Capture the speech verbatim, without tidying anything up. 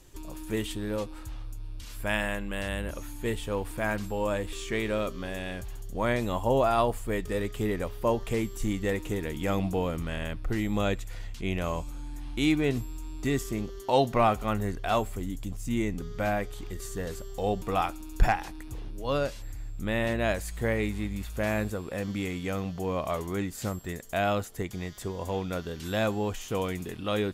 official fan, man, official fanboy, straight up, man. Wearing a whole outfit dedicated to four K T, dedicated to YoungBoy, man. Pretty much, you know, even dissing O-Block on his outfit. You can see in the back it says O-Block Pack. What? Man, that's crazy. These fans of N B A YoungBoy are really something else, taking it to a whole nother level, showing the loyalty